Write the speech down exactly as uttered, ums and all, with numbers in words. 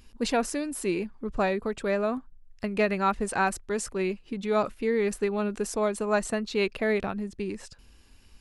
"We shall soon see," replied Corchuelo, and getting off his ass briskly, he drew out furiously one of the swords the licentiate carried on his beast.